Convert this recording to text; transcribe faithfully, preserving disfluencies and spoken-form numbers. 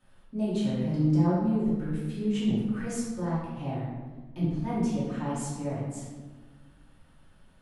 Nature had endowed me with a profusion of crisp black hair and plenty of high spirits.